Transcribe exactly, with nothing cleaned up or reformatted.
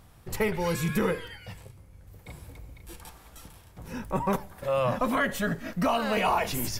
table as you do it. Oh. Oh. Avert your godly eyes. Jesus.